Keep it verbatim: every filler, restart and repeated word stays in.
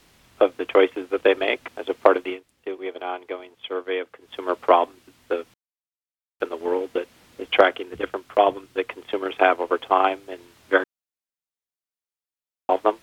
of the choices that they make. As a part of the Institute, we have an ongoing survey of consumer problems. It's the, in the world that is tracking the different problems that consumers have over time and very solve them.